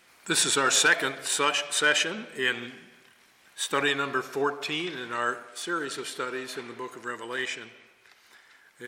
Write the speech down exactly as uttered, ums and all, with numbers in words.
This is our second session in study number fourteen in our series of studies in the book of Revelation.